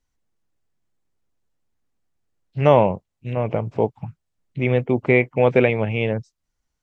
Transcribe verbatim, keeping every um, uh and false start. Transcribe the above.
No, no tampoco. Dime tú qué, cómo te la imaginas.